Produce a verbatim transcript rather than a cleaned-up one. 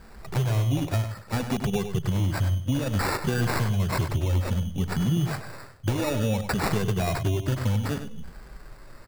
You know, we, uh, I get to work with the youth, and we have a very similar situation with the youth. They all want to set it out for what they're going to do.